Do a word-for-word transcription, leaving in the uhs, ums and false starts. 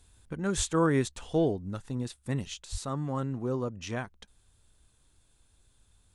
But no story is told, nothing is finished. Someone will object.